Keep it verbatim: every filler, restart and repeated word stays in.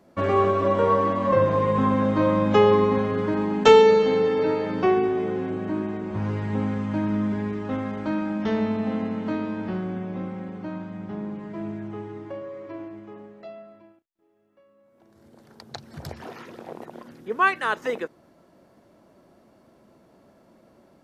You might not think of